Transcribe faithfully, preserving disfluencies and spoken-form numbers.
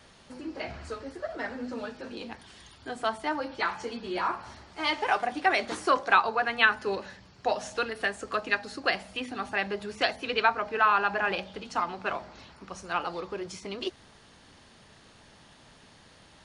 questo intreccio che secondo me è venuto molto bene, non so se a voi piace l'idea, eh, però praticamente sopra ho guadagnato posto, nel senso che ho tirato su questi, se no sarebbe giusto, si vedeva proprio la, la bralette, diciamo, però non posso andare al lavoro con il registro in video.